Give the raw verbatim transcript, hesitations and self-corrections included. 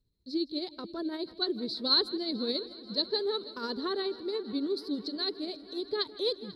जी के अपन आँखि पर विश्वास नहीं होल जखन हम आधा रात में बिनु सूचना के एकाएक